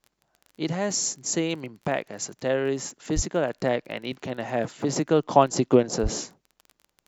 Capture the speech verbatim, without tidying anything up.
It has same impact as a terrorist physical attack and it can have physical consequences